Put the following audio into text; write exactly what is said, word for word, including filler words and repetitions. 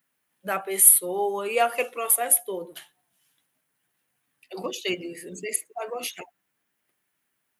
da pessoa e aquele processo todo. Eu gostei disso, não sei se tu vai gostar.